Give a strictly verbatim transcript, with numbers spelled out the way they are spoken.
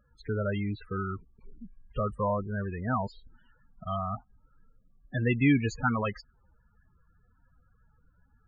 that I use for dart frogs and everything else. Uh, and they do just kind of like